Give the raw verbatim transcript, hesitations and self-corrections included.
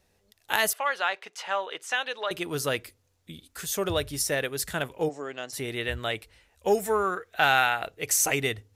As far as I could tell, it sounded like it was like, sort of like you said, it was kind of over enunciated and like over uh, excited